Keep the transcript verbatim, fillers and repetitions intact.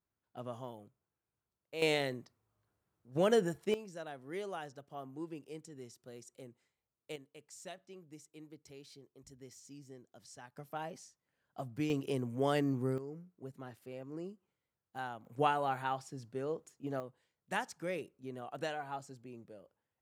of a home. And one of the things that I've realized upon moving into this place and and accepting this invitation into this season of sacrifice, of being in one room with my family um, while our house is built, you know, that's great, you know, that our house is being built.